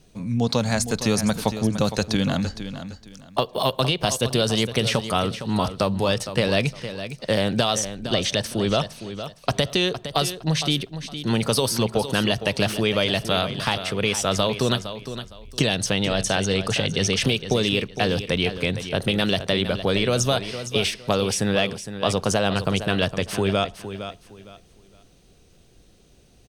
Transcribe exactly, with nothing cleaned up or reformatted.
motorháztető az megfakult, de a tető nem. A, a, a gépháztető az egyébként sokkal mattabb volt, tényleg, de az le is lett fújva. A tető az most így, mondjuk az oszlopok nem lettek lefújva, illetve a hátsó része az autónak kilencvennyolc százalékos egyezés, még polír előtt egyébként, tehát még nem lett telibe polírozva, és valószínűleg azok az elemek, amik nem lettek fújva,